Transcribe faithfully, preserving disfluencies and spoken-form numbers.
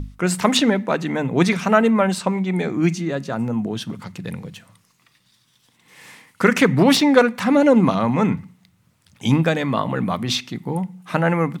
그래서 탐심에 빠지면 오직 하나님만 섬기며 의지하지 않는 모습을 갖게 되는 거죠. 그렇게 무엇인가를 탐하는 마음은 인간의 마음을 마비시키고 하나님을